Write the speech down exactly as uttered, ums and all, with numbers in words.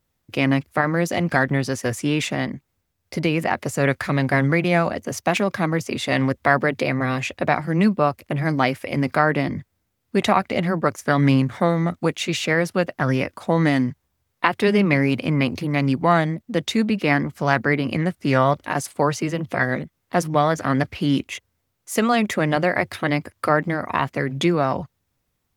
Organic Farmers and Gardeners Association. Today's episode of Common Ground Radio is a special conversation with Barbara Damrosch about her new book and her life in the garden. We talked in her Brooksville, Maine home, which she shares with Elliot Coleman. After they married in nineteen ninety-one, the two began collaborating in the field as Four Seasons Farm, as well as on the page, similar to another iconic gardener-author duo.